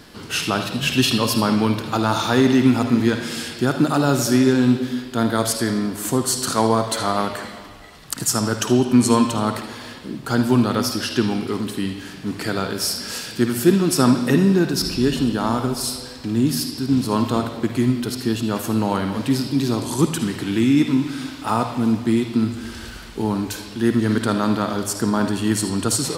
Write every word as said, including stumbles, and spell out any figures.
schleichen, schlichen aus meinem Mund. Allerheiligen hatten wir, wir hatten Allerseelen, dann gab es den Volkstrauertag, jetzt haben wir Totensonntag. Kein Wunder, dass die Stimmung irgendwie im Keller ist. Wir befinden uns am Ende des Kirchenjahres. Nächsten Sonntag beginnt das Kirchenjahr von Neuem. Und in dieser Rhythmik leben, atmen, beten und leben wir miteinander als Gemeinde Jesu. Und das ist